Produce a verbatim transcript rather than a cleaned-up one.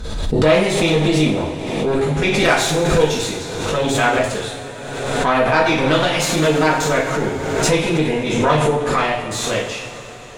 Today has been a busy one. We have completed our small purchases and closed our letters. I have added another Eskimo lad to our crew, taking with him his rifle, kayak and sledge.